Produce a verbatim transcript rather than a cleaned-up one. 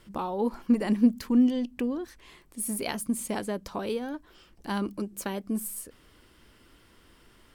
Bau mit einem Tunnel durch. Das ist erstens sehr, sehr teuer ähm, und zweitens